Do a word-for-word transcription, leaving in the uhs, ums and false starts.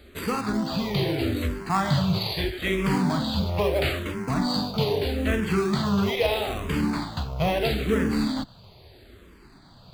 Seven years, I am sitting on my super bicycle and jewelry, and I'm dressed